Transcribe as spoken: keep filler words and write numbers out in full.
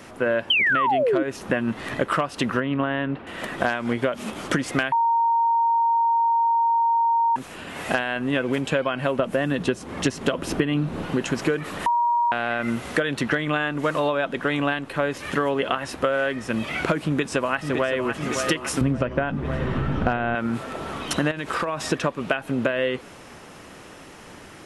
the, the Canadian coast, then across to Greenland. Um, we've got pretty smashed, and you know the wind turbine held up then, it just, just stopped spinning, which was good. Um, got into Greenland, went all the way up the Greenland coast through all the icebergs and poking bits of ice bits away of with ice sticks away. and things like that. Um, and then across the top of Baffin Bay,